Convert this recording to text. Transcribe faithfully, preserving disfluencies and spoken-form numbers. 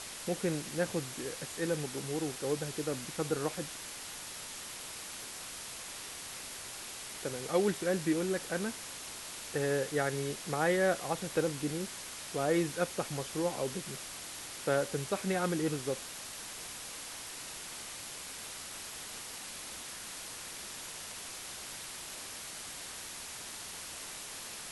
ممكن ناخد اسئله من الجمهور ونجاوبها كده بصدر رحب. تمام. اول سؤال بيقول لك انا آه يعني معايا عشرة آلاف جنيه وعايز افتح مشروع او بيزنس، فتنصحني اعمل ايه بالظبط؟